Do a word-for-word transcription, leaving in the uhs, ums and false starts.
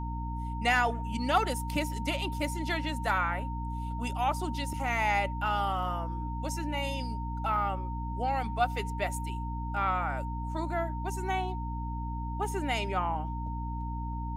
Now, you notice, Kiss didn't Kissinger just die? We also just had, um, what's his name? Um, Warren Buffett's bestie. Uh, Kruger? What's his name? What's his name, y'all?